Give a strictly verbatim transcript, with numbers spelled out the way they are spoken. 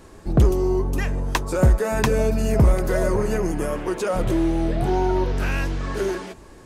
Sakanya ni magaya uye unyambo cha tuko